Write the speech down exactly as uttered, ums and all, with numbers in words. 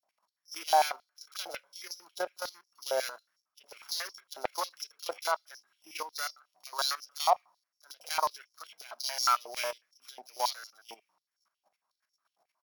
we have kind of a sealing system where it's a float, and the float gets pushed up and seals up around the top, and the cattle just push that bowl out of the way and drink the water underneath.